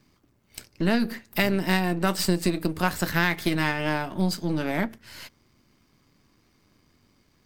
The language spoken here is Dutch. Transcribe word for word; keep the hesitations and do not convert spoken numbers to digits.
Leuk. En uh, dat is natuurlijk een prachtig haakje naar uh, ons onderwerp.